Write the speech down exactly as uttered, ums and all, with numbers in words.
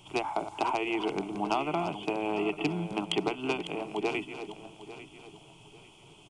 تحارير المناظرة سيتم من قبل مدرس